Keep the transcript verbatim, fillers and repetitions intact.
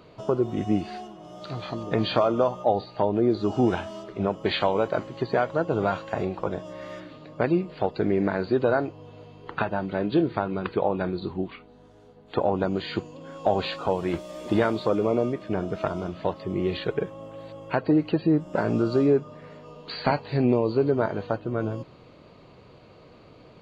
خود بیبی انشاءالله آستانه ظهور هست. اینا بشارت، البته کسی حق نداره وقت تعیین کنه، ولی فاطمه مرضیه دارن قدم رنجه میفرمن تو عالم ظهور، تو عالم شب آشکاری. دیگه امثال من هم میتونن بفهمن فاطمیه شده. حتی یک کسی به اندازه سطح نازل معرفت منم